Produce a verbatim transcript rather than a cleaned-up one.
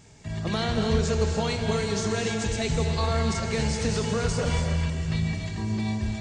A man who is at the point where he is ready to take up arms against his oppressor.